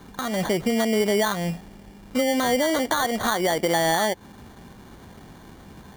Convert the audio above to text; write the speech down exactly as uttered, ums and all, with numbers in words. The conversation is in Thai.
อ่านหนังสือพิมพ์วันนี้หรือยังรู้ไหมเรื่องน้ำตาเป็นข่าวใหญ่ไปแล้ว